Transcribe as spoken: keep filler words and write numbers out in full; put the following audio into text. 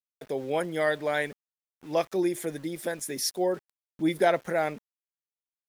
at the one-yard line. Luckily for the defense, they scored. We've got to put on